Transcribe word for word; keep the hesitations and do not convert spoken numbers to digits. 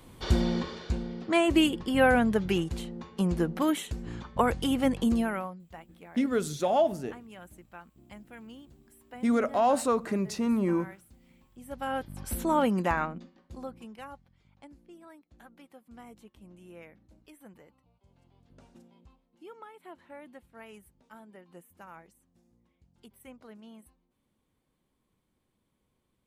Maybe you're on the beach, in the bush, or even in your own backyard. He resolves it. I'm Josipa, and for me, he would also continue is about slowing down, looking up, and feeling a bit of magic in the air, isn't it? You might have heard the phrase under the stars. It simply means